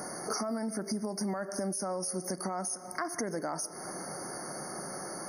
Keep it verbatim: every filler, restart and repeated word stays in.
common for people to mark themselves with the cross after the gospel.